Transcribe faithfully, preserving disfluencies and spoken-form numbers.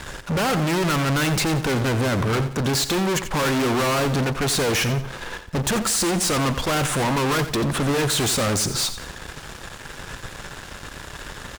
About noon on the nineteenth of November, the distinguished party arrived in a procession and took seats on the platform erected for the exercises.